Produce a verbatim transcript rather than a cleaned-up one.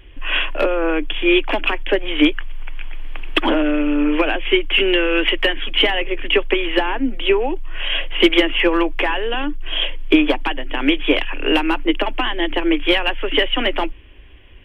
euh, qui est contractualisé. Euh, voilà, c'est une, c'est un soutien à l'agriculture paysanne, bio, c'est bien sûr local, et il n'y a pas d'intermédiaire. La M A P n'étant pas un intermédiaire, l'association n'étant